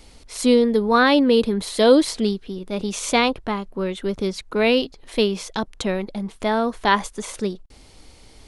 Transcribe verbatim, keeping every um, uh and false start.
Soon the wine made him so sleepy that he sank backwards with his great face upturned and fell fast asleep.